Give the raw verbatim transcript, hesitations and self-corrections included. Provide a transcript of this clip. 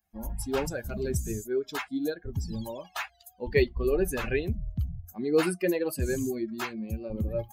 ¿no? Sí, vamos a dejarle este B ocho Killer, creo que se llamaba. Ok, colores de Rin. Amigos, es que negro se ve muy bien, eh, la verdad.